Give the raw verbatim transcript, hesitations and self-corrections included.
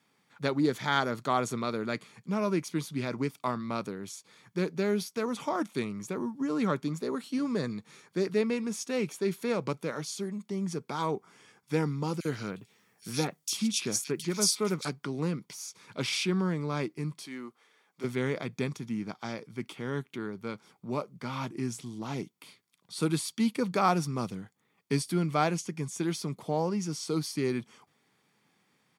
that we have had of God as a mother, like not all the experiences we had with our mothers. There, there's there was hard things. There were really hard things. They were human. They they made mistakes. They failed. But there are certain things about their motherhood that teach us, that give us sort of a glimpse, a shimmering light into the very identity, the the character, the what God is like. So to speak of God as mother is to invite us to consider some qualities associated